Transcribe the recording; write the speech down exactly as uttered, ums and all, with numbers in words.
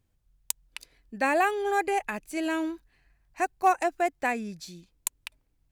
Da la ŋlɔ ɖe ati la ŋu hekɔ eƒe ta yi dzi.